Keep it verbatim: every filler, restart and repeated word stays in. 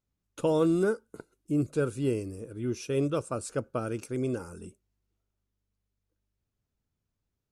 Ton interviene, riuscendo a far scappare i criminali.